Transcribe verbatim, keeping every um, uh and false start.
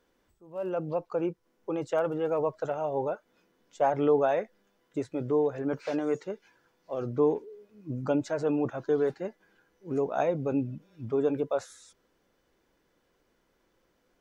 सुबह लगभग करीब पौने चार बजे का वक्त रहा होगा। चार लोग आए जिसमें दो हेलमेट पहने हुए थे और दो गमछा से मुंह ढके हुए थे। वो लोग आए, दो जन के पास